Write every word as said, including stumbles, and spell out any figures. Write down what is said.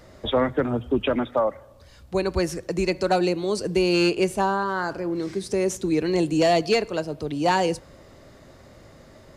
Personas que nos escuchan hasta ahora. Bueno, pues, director, hablemos de esa reunión que ustedes tuvieron el día de ayer con las autoridades.